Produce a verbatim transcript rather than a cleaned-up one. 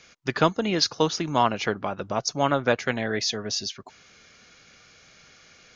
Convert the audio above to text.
The company is closely monitored by the Botswana Veterinary Services Regulator.